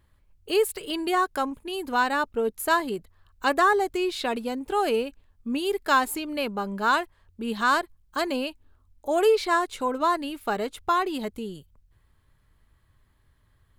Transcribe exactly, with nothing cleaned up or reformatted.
East India company દ્વારા પ્રોત્સાહિત અદાલતી ષડયંત્રોએ મીર કાસિમને બંગાળ, બિહાર અને ઓડિશા છોડવાની ફરજ પાડી હતી.